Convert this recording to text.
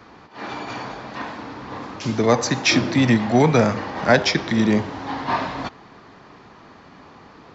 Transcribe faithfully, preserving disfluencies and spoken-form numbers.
двадцать четыре года а четыре